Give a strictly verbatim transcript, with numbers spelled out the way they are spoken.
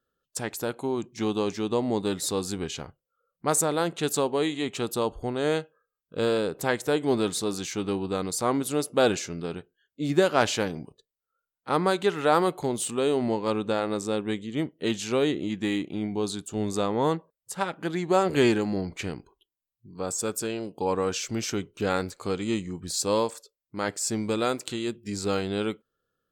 تک تک و جدا جدا مدل سازی بشن. مثلا کتابای یک کتابخونه تک تک مدل سازی شده بودن و سم میتونست برشون داره. ایده قشنگ بود. اما اگه رم کنسولای اون موقع رو در نظر بگیریم، اجرای ایده این بازی تو اون زمان تقریبا غیر ممکن بود. وسط این قاراشمیش و گندکاری یوبیسافت، مکسیم بلند که یه دیزاینر